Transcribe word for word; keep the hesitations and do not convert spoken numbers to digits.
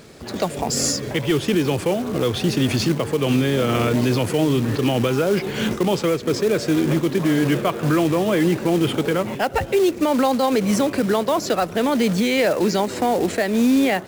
Tout en France. Et puis aussi les enfants. Là aussi, c'est difficile parfois d'emmener euh, des enfants, notamment en bas âge. Comment ça va se passer? Là, c'est du côté du, du parc Blandan et uniquement de ce côté-là? Ah, pas uniquement Blandan, mais disons que Blandan sera vraiment dédié aux enfants, aux familles.